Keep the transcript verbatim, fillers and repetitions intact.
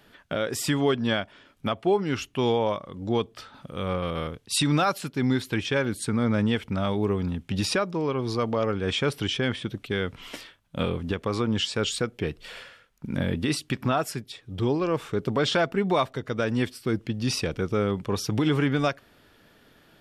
сегодня. Напомню, что год семнадцатый мы встречали ценой на нефть на уровне пятьдесят долларов за баррель, а сейчас встречаем все-таки в диапазоне шестьдесят - шестьдесят пять. десять-пятнадцать долларов – это большая прибавка, когда нефть стоит пятьдесят. Это просто были времена...